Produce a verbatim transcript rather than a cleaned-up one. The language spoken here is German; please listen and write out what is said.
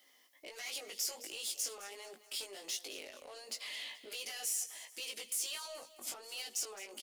in welchem Bezug ich zu meinen Kindern stehe und wie das wie die Beziehung von mir zu meinen